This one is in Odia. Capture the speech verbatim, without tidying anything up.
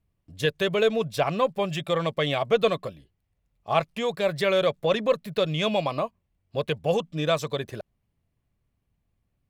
ଯେତେବେଳେ ମୁଁ ଯାନ ପଞ୍ଜୀକରଣ ପାଇଁ ଆବେଦନ କଲି, ଆର୍.ଟି.ଓ. କାର୍ଯ୍ୟାଳୟର ପରିବର୍ତ୍ତିତ ନିୟମମାନ ମୋତେ ବହୁତ ନିରାଶ କରିଥିଲା।